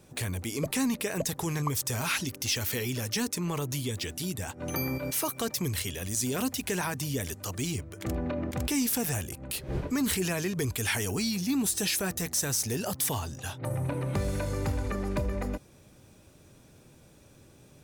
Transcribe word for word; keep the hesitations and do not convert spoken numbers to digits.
كان بإمكانك أن تكون المفتاح لاكتشاف علاجات مرضية جديدة فقط من خلال زيارتك العادية للطبيب. كيف ذلك؟ من خلال البنك الحيوي لمستشفى تكساس للأطفال.